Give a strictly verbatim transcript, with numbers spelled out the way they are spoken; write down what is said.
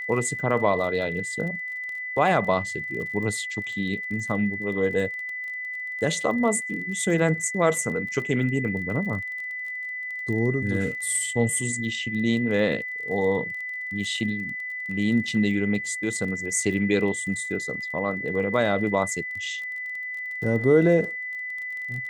Orası Karabağlar Yaylası. Bayağı bahsediyor. Burası çok iyi. İnsan burada böyle yaşlanmaz gibi bir söylentisi var sanırım. Çok emin değilim bundan ama. Doğrudur. e, sonsuz yeşilliğin ve o yeşilliğin içinde yürümek istiyorsanız ve serin bir yer olsun istiyorsanız falan diye böyle bayağı bir bahsetmiş. Ya böyle